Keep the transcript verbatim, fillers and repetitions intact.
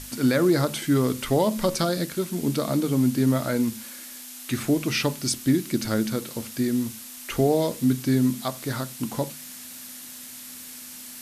Larry hat für Tor Partei ergriffen, unter anderem indem er ein gefotoshopptes Bild geteilt hat, auf dem Thor mit dem abgehackten Kopf